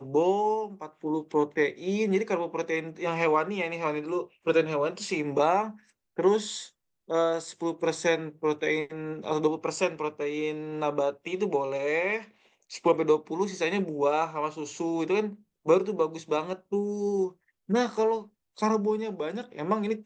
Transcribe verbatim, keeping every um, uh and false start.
karbo, empat puluh protein. Jadi karbo protein yang hewani ya, ini hewani dulu. Protein hewani itu seimbang. Terus uh, sepuluh persen protein atau dua puluh persen protein nabati itu boleh. sepuluh sampai dua puluh sisanya buah sama susu. Itu kan baru tuh bagus banget tuh. Nah, kalau karbonya banyak emang ini